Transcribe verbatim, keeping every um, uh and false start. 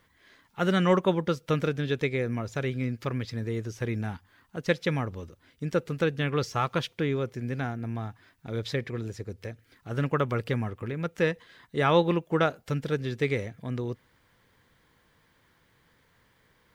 ಅದನ್ನು ನೋಡ್ಕೊಬಿಟ್ಟು ತಂತ್ರಜ್ಞರ ಜೊತೆಗೆ ಮಾಡಿ ಸರ್ ಹಿಂಗೆ ಇನ್ಫಾರ್ಮೇಷನ್ ಇದೆ, ಇದು ಸರಿನಾ, ಅದು ಚರ್ಚೆ ಮಾಡ್ಬೋದು. ಇಂಥ ತಂತ್ರಜ್ಞಾನಗಳು ಸಾಕಷ್ಟು ಇವತ್ತಿನ ದಿನ ನಮ್ಮ ವೆಬ್ಸೈಟ್ಗಳಲ್ಲಿ ಸಿಗುತ್ತೆ. ಅದನ್ನು ಕೂಡ ಬಳಕೆ ಮಾಡ್ಕೊಳ್ಳಿ. ಮತ್ತು ಯಾವಾಗಲೂ ಕೂಡ ತಂತ್ರಜ್ಞರ ಜೊತೆಗೆ ಒಂದು